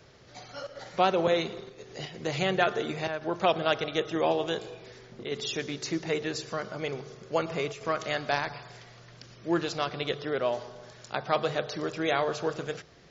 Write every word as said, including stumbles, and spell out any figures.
By the way, the handout that you have, we're probably not going to get through all of it. It should be two pages front, I mean, one page front and back. We're just not going to get through it all. I probably have two or three hours worth of information.